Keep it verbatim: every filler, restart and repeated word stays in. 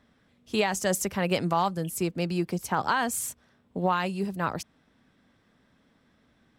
he asked us to kind of get involved and see if maybe you could tell us why you have not received.